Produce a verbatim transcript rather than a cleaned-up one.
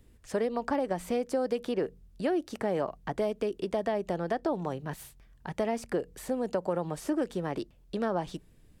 それも彼が成長できる良い機会を与えていただいたのだと思います。新しく住むところもすぐ決まり、今は引っ